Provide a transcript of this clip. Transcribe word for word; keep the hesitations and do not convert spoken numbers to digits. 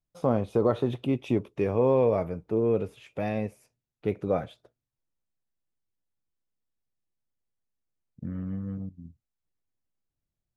Você gosta de que tipo? Terror, aventura, suspense? O que que tu gosta? Hum.